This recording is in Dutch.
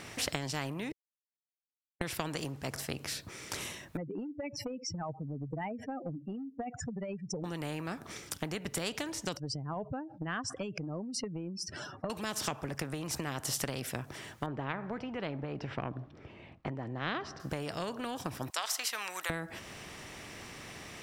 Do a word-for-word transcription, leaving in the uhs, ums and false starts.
en zijn nu van de Impact Fix. Met de Impact Fix helpen we bedrijven om impactgedreven te ondernemen. En dit betekent dat we ze helpen naast economische winst ook maatschappelijke winst na te streven. Want daar wordt iedereen beter van. En daarnaast ben je ook nog een fantastische moeder